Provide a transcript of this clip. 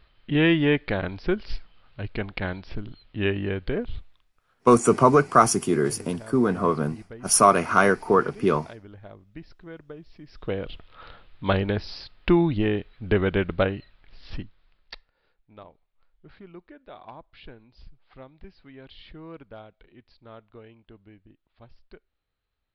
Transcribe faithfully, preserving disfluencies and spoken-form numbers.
A A cancels. I can cancel A A there. Both the public prosecutors and Kouwenhoven have sought a higher court appeal. I will have B square by C square minus two A divided by C. Now, if you look at the options, from this we are sure that it's not going to be the first